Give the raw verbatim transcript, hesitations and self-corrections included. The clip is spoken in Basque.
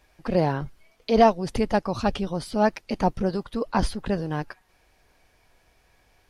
Azukrea: era guztietako jaki gozoak eta produktu azukredunak.